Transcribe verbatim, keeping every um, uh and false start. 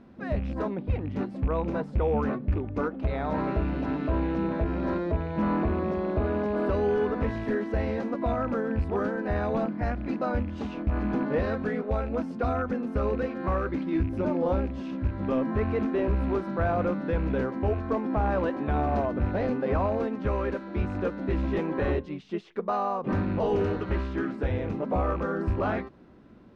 Fetch some hinges from the store in Cooper County. So the fishers and the farmers were now a happy bunch. Everyone was starving, so they barbecued some lunch. The picket fence was proud of them, they're folk from Pilot Knob, and they all enjoyed a feast of fish and veggie shish kebab. Oh, the fishers and the farmers like